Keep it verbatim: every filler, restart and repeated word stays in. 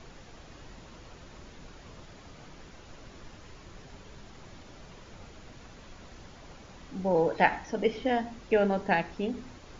Boa, tá, só deixa eu anotar aqui.